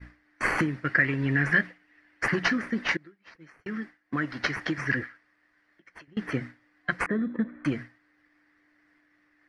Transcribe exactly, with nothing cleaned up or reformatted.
Семь поколений назад случился чудовищной силы магический взрыв. И в Тивете абсолютно все,